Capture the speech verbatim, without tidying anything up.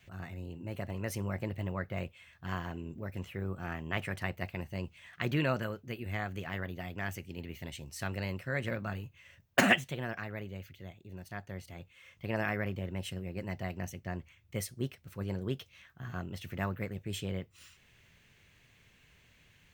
uh, any makeup, any missing work, independent workday, um, working through on NitroType, that kind of thing. I do know, though, that you have the iReady diagnostic you need to be finishing. So I'm going to encourage everybody to take another iReady day for today, even though it's not Thursday. Take another iReady day to make sure that we are getting that diagnostic done this week, before the end of the week. Um, Mister Friedel would greatly appreciate it.